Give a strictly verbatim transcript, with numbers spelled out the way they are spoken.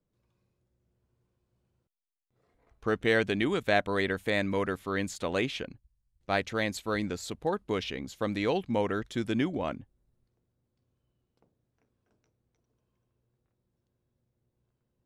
Prepare the new evaporator fan motor for installation by transferring the support bushings from the old motor to the new one.